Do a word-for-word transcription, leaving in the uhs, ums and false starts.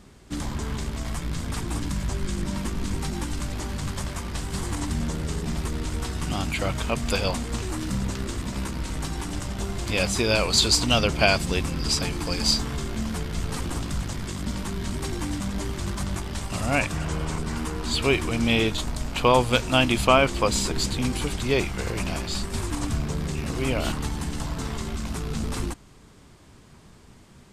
Come on, truck, up the hill. Yeah, see, that was just another path leading to the same place. Alright. Sweet, we made twelve ninety-five plus sixteen fifty-eight. Very nice. Here we are.